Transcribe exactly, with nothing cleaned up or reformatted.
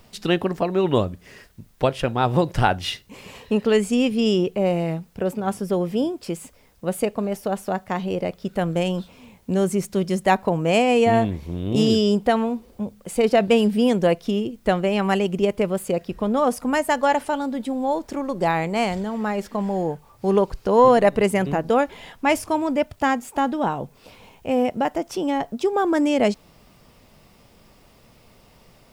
estranho quando falo meu nome. Pode chamar à vontade. Inclusive, é, para os nossos ouvintes, você começou a sua carreira aqui também nos estúdios da Colmeia. Uhum. E então, seja bem-vindo aqui também. É uma alegria ter você aqui conosco. Mas agora falando de um outro lugar, né? Não mais como o locutor, apresentador, uhum. mas como deputado estadual. É, Batatinha, de uma maneira